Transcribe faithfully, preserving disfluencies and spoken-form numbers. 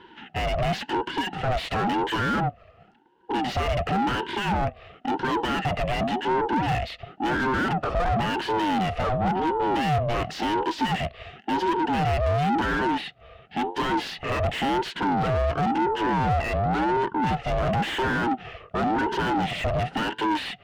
Uh, Mister Pizza starting time. We decided to come back here and play back at the Vantage Brass. Now you're in quarterbacks in the N F L. We wouldn't have that same decision. He's going to do that in Bears. He does have a chance to run for the job and know nothing understand. And return the factors.